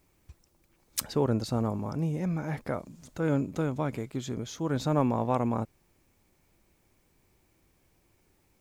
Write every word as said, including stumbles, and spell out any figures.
Suurinta sanomaa. Niin, en mä ehkä, toi on, toi on vaikea kysymys. Suurin sanoma on varmaan